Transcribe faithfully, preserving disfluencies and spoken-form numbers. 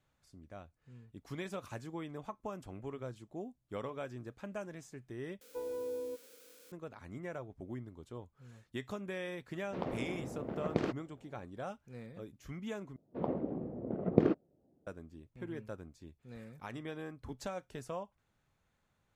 습니다. 음. 이 군에서 가지고 있는 확보한 정보를 가지고 여러 가지 이제 판단을 했을 때에 것 아니냐라고 보고 있는 거죠. 음. 예컨대 그냥 배에 있었던 구명조끼가 아니라 네. 어, 준비한 구... 라든지 표류했다든지 음. 네. 아니면은 도착해서